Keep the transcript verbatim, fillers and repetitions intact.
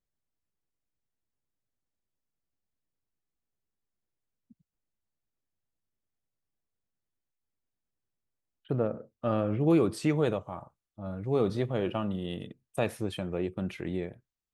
是的，呃，如果有机会的话，呃，如果有机会让你再次选择一份职业，